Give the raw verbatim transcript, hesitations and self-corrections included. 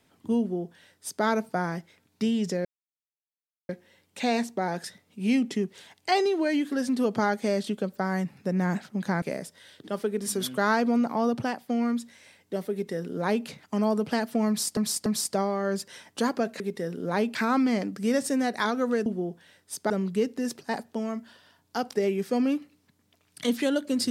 Google, Spotify, Deezer, Castbox, YouTube. Anywhere you can listen to a podcast, you can find the Not From Comcast. Don't forget to subscribe on the, all the platforms. Don't forget to like on all the platforms, some, some stars. Drop a get to like, comment, get us in that algorithm. Get this platform up there. You feel me? If you're looking to